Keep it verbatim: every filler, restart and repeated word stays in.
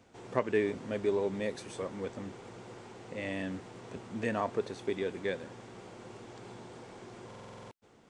Probably do maybe a little mix or something with them, and then I'll put this video together.